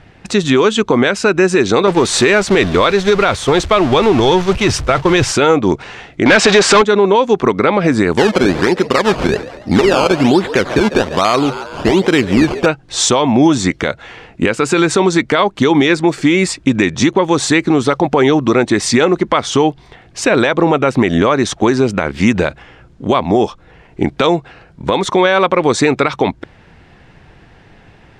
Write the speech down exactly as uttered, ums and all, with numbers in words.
A partir de hoje começa desejando a você as melhores vibrações para o ano novo que está começando. E nessa edição de ano novo, o programa reservou um presente para você. Meia hora de música sem intervalo, sem entrevista, só música. E essa seleção musical que eu mesmo fiz e dedico a você que nos acompanhou durante esse ano que passou, celebra uma das melhores coisas da vida, o amor. Então, vamos com ela para você entrar com